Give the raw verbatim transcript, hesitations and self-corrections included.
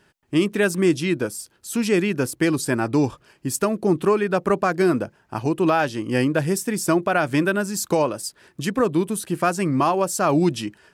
Entre as medidas sugeridas pelo senador estão o controle da propaganda, a rotulagem e ainda a restrição para a venda nas escolas de produtos que fazem mal à saúde,